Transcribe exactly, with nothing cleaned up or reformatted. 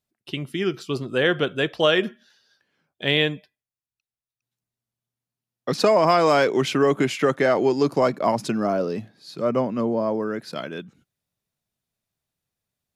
King Felix wasn't there, but they played. And I saw a highlight where Soroka struck out what looked like Austin Riley, so I don't know why we're excited.